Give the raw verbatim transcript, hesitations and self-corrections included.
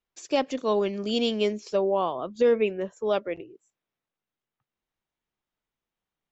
skeptical when leaning against the wall, observing the celebrities.